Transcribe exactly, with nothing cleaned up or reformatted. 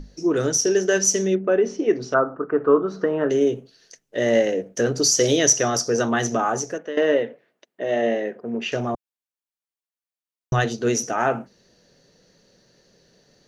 Segurança, eles devem ser meio parecidos, sabe? Porque todos têm ali, é, tanto senhas, que é umas coisas mais básicas, até, é, como chama lá de dois dados,